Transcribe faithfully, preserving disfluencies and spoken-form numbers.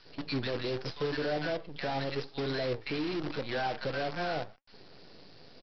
Birthday का सोच रहा था कि क्या मेरी स्कूल लाइफ थी, उनका याद कर रहा था।